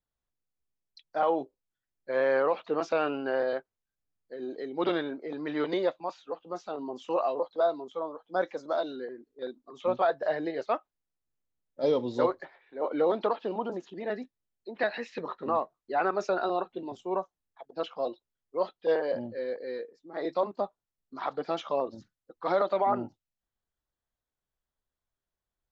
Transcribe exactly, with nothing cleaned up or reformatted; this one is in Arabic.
او آه، رحت مثلا آه، ال- المدن المليونيه في مصر، رحت مثلا المنصوره، او رحت بقى المنصوره، رحت مركز بقى ال- المنصوره تبع الدقهليه، صح؟ ايوه لو بالظبط. لو لو انت رحت المدن الكبيره دي، انت هتحس مم. باختناق. يعني انا مثلا انا رحت المنصوره ما حبيتهاش خالص. رحت آه، مم. آه، آه، اسمها ايه، طنطا، ما حبيتهاش خالص. القاهره طبعا مم.